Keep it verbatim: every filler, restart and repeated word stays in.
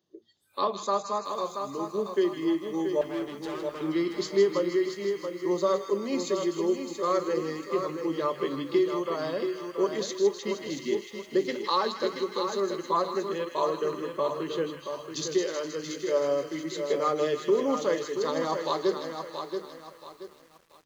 अब साथ साथ लोगों के लिए बनेंगे, इसलिए बन गए इसलिए दो हजार उन्नीस से ये लोग पुकार रहे हैं कि हमको यहाँ पे लीकेज हो रहा है और इसको ठीक कीजिए। लेकिन आज तक जो कंसर्न डिपार्टमेंट है, पावर डेवलपमेंट कॉर्पोरेशन जिसके अंदर पीडीसी कैनाल है, दोनों साइड से, चाहे आप पागल